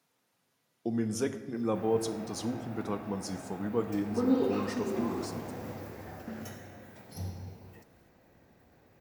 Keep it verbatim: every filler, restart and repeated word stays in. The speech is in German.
Um Insekten im Labor zu untersuchen, betäubt man sie vorübergehend mit Kohlenstoffdioxid.